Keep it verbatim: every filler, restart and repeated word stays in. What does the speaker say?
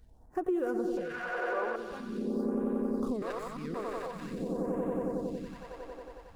Have you ever seen Correct?